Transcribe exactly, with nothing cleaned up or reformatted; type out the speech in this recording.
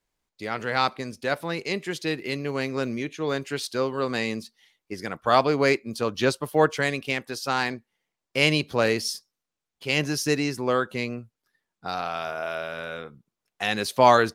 DeAndre Hopkins definitely interested in New England. Mutual interest still remains. He's going to probably wait until just before training camp to sign any place. Kansas City's lurking. Uh, and as far as